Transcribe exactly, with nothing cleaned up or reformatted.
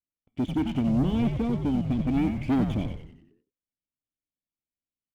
To switch to my cell phone company, PureTalk.